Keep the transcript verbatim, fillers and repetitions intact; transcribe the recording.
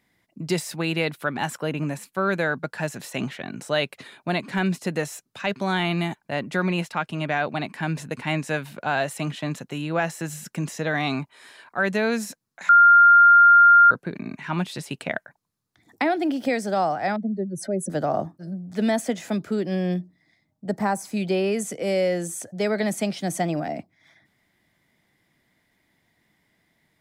dissuaded from escalating this further because of sanctions. Like when it comes to this pipeline that Germany is talking about, when it comes to the kinds of uh, sanctions that the U S is considering, are those for Putin? How much does he care? I don't think he cares at all. I don't think they're dissuasive at all. The message from Putin the past few days is they were going to sanction us anyway.